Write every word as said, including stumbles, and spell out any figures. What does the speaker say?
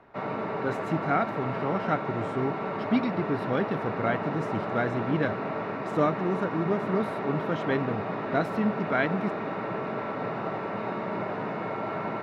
Das Zitat von Jean-Jacques Rousseau spiegelt die bis heute verbreitete Sichtweise wider. Sorgloser Überfluss und Verschwendung, das sind die beiden